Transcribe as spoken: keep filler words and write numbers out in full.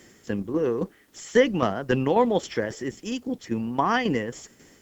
in blue, sigma, the normal stress, is equal to minus